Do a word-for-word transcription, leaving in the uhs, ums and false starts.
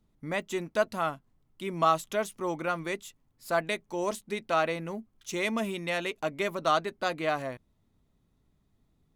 ਮੈਂ ਚਿੰਤਤ ਹਾਂ ਕਿ ਮਾਸਟਰਜ਼ ਪ੍ਰੋਗਰਾਮ ਵਿੱਚ ਸਾਡੇ ਕੋਰਸ ਦੀ ਤਾਰੇ ਨੂੰ ਛੇ ਮਹੀਨਿਆਂ ਲਈ ਅੱਗੇ ਵਧਾ ਦਿੱਤਾ ਗਿਆ ਹੈ।